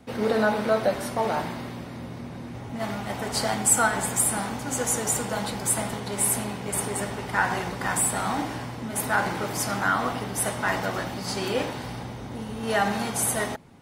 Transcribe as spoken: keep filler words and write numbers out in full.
Leitura na biblioteca escolar. Meu nome é Tatiane Soares dos Santos, eu sou estudante do Centro de Ensino e Pesquisa Aplicada em Educação, mestrado em profissional aqui do CEPAI da U F G, e a minha dissertação